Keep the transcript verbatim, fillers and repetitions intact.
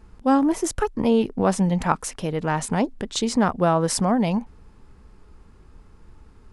Well, Missus Putney wasn't intoxicated last night, but she's not well this morning.